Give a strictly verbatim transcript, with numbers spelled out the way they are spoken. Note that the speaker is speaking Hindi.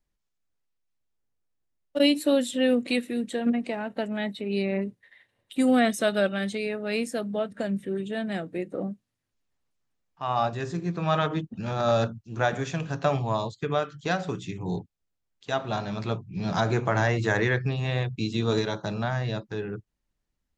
वही सोच रही हूँ कि फ्यूचर में क्या करना चाहिए, क्यों ऐसा करना चाहिए, वही सब बहुत कंफ्यूजन है अभी तो। हाँ, जैसे कि तुम्हारा अभी ग्रेजुएशन खत्म हुआ, उसके बाद क्या सोची हो? क्या प्लान है? मतलब अ, आगे पढ़ाई जारी रखनी है, पीजी वगैरह करना है, या फिर